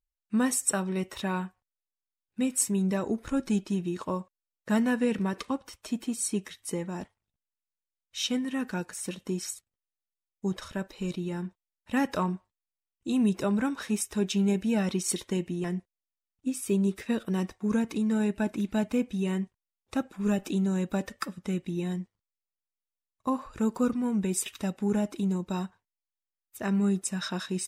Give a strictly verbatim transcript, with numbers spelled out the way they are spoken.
მასწავლეთ რა. მეც მინდა უფრო დიდი ვიყო, განა ვერ მატყობთ თითის სიგრძე ვარ. შენ რა გაგზრდის? უთხრა ფერიამ. რატომ? იმიტომ რომ ხისტოჯინები არ იზრდებიან. ისინი ქვეყნად ბურატინოებად იბადებიან და ბურატინოებად კვდებიან. ოჰ, როგორ მომბეზრდა ბურატინობა. წამოიძახა ხის